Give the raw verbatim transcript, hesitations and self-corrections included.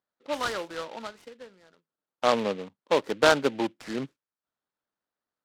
kolay oluyor. Ona bir şey demiyorum. Anladım. Okey. Ben de Boot'cuyum.